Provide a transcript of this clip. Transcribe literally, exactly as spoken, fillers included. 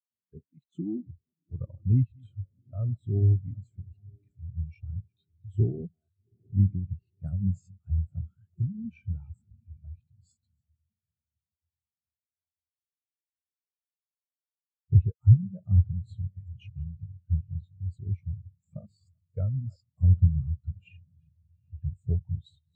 Deck dich zu oder auch nicht, ganz so, wie es für dich bequem erscheint. So, wie du dich ganz einfach in den Schlaf bringen möchtest. Durch einige Atemzüge entspannt dein Körper sowieso schon fast ganz automatisch. Der Fokus